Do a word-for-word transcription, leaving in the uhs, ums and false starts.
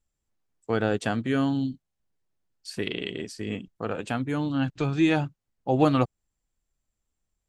Fuera de Champions, sí, sí, fuera de Champions en estos días, o bueno, los